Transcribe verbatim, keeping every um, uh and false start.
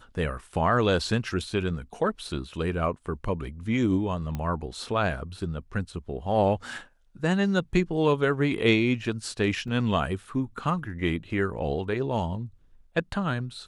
They are far less interested in the corpses laid out for public view on the marble slabs in the principal hall than in the people of every age and station in life who congregate here all day long, at times